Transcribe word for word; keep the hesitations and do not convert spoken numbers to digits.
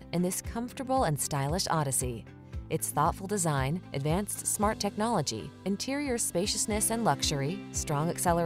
in this comfortable and stylish Odyssey. Its thoughtful design, advanced smart technology, interior spaciousness and luxury, strong acceleration,